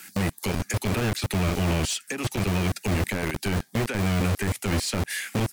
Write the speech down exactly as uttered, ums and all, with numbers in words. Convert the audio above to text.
Mikko, että kun Rajakso tulee ulos, eduskuntavaalit on jo käyty, mitä ei ole enää tehtävissä, mutta